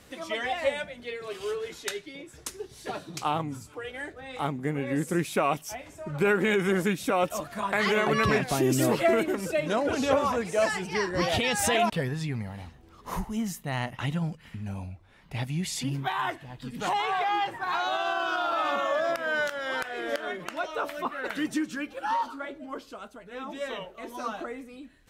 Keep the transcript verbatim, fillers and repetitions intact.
The jerry cam and get it like really shaky. Um, Springer. I'm gonna do three shots. They're gonna do three shots, oh, God. and then I'm gonna make cheese for them. No one knows what Gus is doing right now. We can't say. Carrie, this is you and me right now. Who is that? I don't know. Have you seen? He's back. He's back. Hey guys! Oh! Hey! What the fuck? Did you drink it all? They drank more shots right now. They did. So it's so crazy.